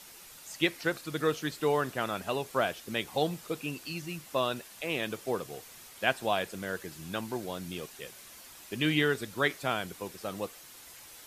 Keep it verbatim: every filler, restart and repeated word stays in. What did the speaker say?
Skip trips to the grocery store and count on HelloFresh to make home cooking easy, fun, and affordable. That's why it's America's number one meal kit. The new year is a great time to focus on what